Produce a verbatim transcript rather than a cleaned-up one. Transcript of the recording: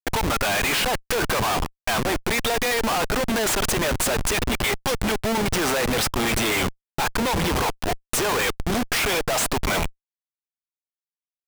Комната решать только вам. А мы предлагаем огромный ассортимент сантехники под любую дизайнерскую идею. Окно в Европу. Делаем лучшее доступным.